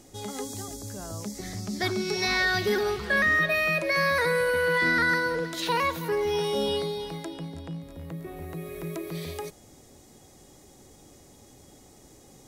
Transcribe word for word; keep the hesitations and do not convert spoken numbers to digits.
Oh, don't go. But now you're running around carefree.